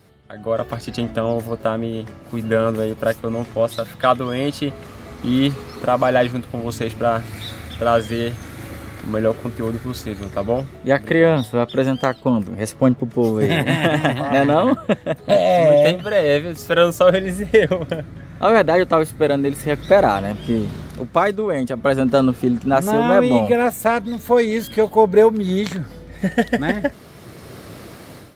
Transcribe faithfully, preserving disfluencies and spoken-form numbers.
Agora, a partir de então, eu vou estar me cuidando aí para que eu não possa ficar doente e trabalhar junto com vocês para trazer o melhor conteúdo possível, tá bom? E a criança vai apresentar quando? Responde pro povo aí. Não é não? É, muito em breve, esperando só o Eliseu. Na verdade, eu tava esperando ele se recuperar, né? Porque o pai doente apresentando o filho que nasceu não, não é bom. Não, engraçado não foi isso, que eu cobrei o mijo, né?